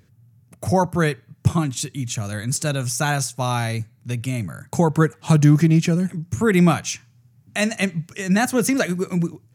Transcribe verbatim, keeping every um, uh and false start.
corporate punch each other instead of satisfy the gamer. Corporate Hadouken each other? Pretty much. And and and that's what it seems like.